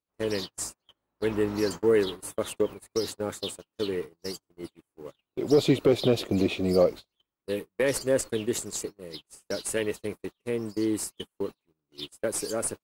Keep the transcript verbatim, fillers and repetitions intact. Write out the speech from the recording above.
Tennant's Windermere broiler was first brought to the Scottish National Certificate in nineteen eighty-four. What's his best nest condition he likes? The best nest condition sitting eggs. That's anything from ten days to fourteen days. That's a, that's a